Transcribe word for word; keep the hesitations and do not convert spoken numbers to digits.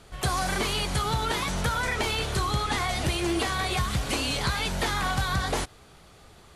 Tormituulet, tormituulet, minkä jahti aittavat.